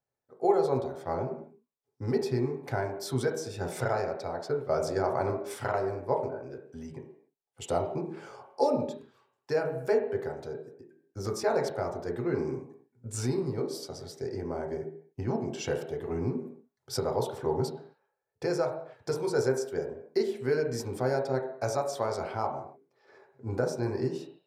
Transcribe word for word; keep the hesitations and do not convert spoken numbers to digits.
oder Sonntag fallen, mithin kein zusätzlicher freier Tag sind, weil sie ja auf einem freien Wochenende liegen. Verstanden? Und der weltbekannte Sozialexperte der Grünen, Zenius, das ist der ehemalige Jugendchef der Grünen, bis er da rausgeflogen ist, der sagt, das muss ersetzt werden. Ich will diesen Feiertag ersatzweise haben. Und das nenne ich